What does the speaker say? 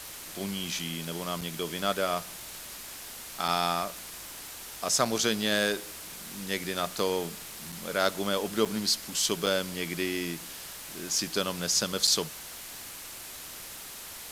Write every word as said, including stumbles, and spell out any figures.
poníží, nebo nám někdo vynadá. A, a samozřejmě někdy na to reagujeme obdobným způsobem, někdy si to jenom neseme v sobě.